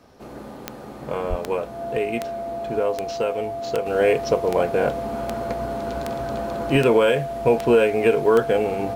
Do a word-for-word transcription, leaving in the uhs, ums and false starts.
Uh, what, eight, two thousand seven, seven or eight, something like that. Either way, hopefully I can get it working and